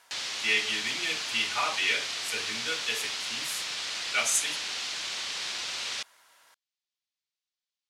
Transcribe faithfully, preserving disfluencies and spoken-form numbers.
Der geringe pH-Wert verhindert effektiv, dass sich